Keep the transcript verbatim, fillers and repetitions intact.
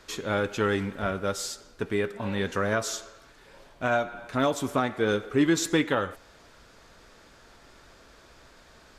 Uh, during uh, this debate on the address. Uh, can I also thank the previous speaker